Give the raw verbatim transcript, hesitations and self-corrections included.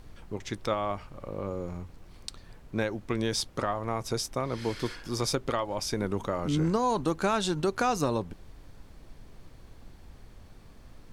určitá neúplně správná cesta, nebo to zase právo asi nedokáže? No, dokáže, dokázalo by.